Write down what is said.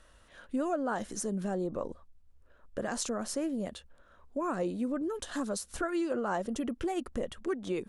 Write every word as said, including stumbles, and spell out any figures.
Your life is invaluable. But as to our saving it, why, you would not have us throw you alive into the plague pit, would you?